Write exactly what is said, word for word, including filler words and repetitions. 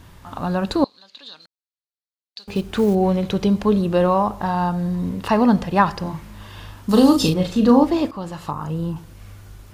Allora, tu l'altro giorno hai detto che tu nel tuo tempo libero ehm, fai volontariato. Volevo chiederti dove e cosa fai.